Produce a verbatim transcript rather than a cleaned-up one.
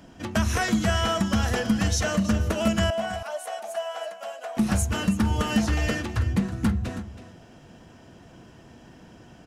تحيا الله اللي شرفونا حسب سالفنا وحسب المواجب.